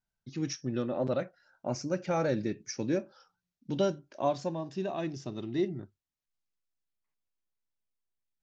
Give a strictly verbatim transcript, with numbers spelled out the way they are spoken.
iki buçuk milyonu alarak aslında kar elde etmiş oluyor. Bu da arsa mantığıyla aynı sanırım, değil mi?